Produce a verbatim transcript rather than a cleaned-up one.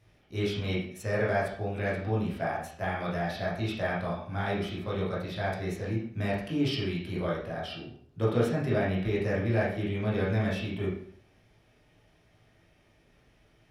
és még Servaz Pongrácz Bonifác támadását is, tehát a májusi fagyokat is átvészeli, mert késői kihajtású. doktor Szentiványi Péter világhírű magyar nemesítő